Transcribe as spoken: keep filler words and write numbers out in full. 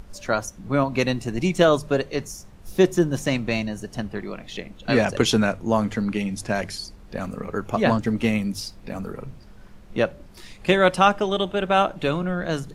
trust. We won't get into the details, but it's fits in the same vein as the ten thirty-one exchange. I yeah, pushing that long-term gains tax down the road, or yeah. long-term gains down the road. Yep. Okay, Rod, talk a little bit about donor as